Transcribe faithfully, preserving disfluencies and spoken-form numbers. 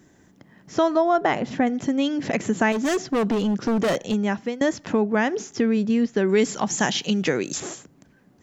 So lower back strengthening exercises will be included in their fitness programs to reduce the risk of such injuries.